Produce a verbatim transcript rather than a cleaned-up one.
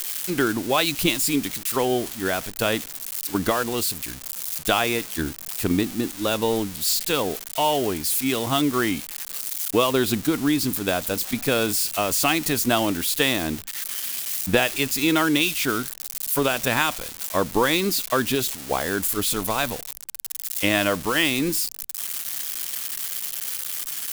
wondered why you can't seem to control your appetite, regardless of your diet, your commitment level, you still always feel hungry. Well, there's a good reason for that. That's because uh, scientists now understand that it's in our nature for that to happen. Our brains are just wired for survival. And our brains